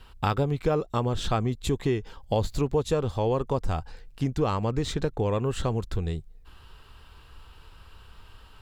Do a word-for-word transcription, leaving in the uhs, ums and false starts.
আগামীকাল আমার স্বামীর চোখে অস্ত্রোপচার হওয়ার কথা, কিন্তু আমাদের সেটা করানোর সামর্থ্য নেই।